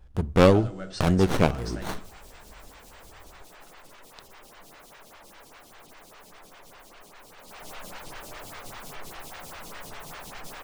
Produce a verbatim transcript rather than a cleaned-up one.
The Bell and the Cowboy.